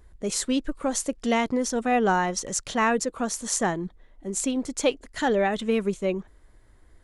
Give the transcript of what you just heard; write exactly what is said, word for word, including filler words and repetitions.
They sweep across the gladness of our lives as clouds across the sun, and seem to take the colour out of everything.